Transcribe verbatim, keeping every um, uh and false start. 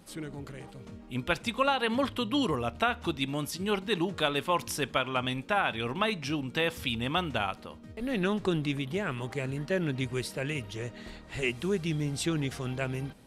concreto. In particolare molto duro l'attacco di Monsignor De Luca alle forze parlamentari ormai giunte a fine mandato. E noi non condividiamo che all'interno di questa legge eh, due dimensioni fondamentali